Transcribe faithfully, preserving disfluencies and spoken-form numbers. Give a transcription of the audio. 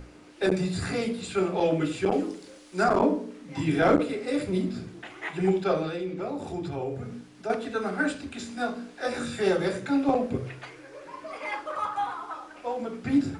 En die scheetjes van ome John, nou, die ruik je echt niet. Je moet alleen wel goed hopen dat je dan hartstikke snel echt ver weg kan lopen. Ome Piet,